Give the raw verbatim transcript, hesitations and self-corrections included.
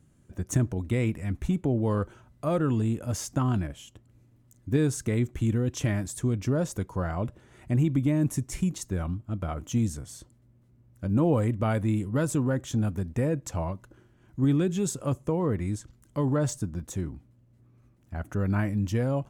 the temple gate, and people were utterly astonished. This gave Peter a chance to address the crowd, and he began to teach them about Jesus. Annoyed by the resurrection of the dead talk, religious authorities arrested the two. After a night in jail,